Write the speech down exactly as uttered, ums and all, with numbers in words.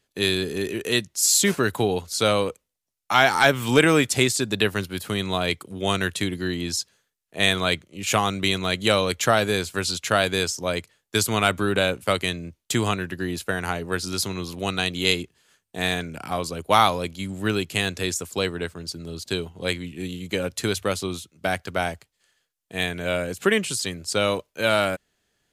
it, it, it's super cool. So I, I've literally tasted the difference between like one or two degrees and like Sean being like, yo, like try this versus try this. Like this one I brewed at fucking two hundred degrees Fahrenheit versus this one was one ninety-eight. And I was like, wow, like you really can taste the flavor difference in those two. Like you, you got two espressos back to back. And uh, it's pretty interesting. So uh,